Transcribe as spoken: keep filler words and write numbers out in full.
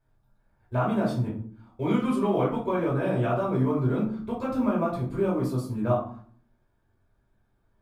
라미나시님, 오늘도 주로 월북 관련해 야당 의원들은 똑같은 말만 되풀이하고 있었습니다.